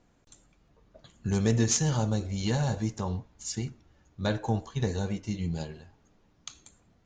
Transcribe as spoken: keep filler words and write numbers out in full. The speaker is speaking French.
Le médecin Ramaglia avait en fait mal compris la gravité du mal.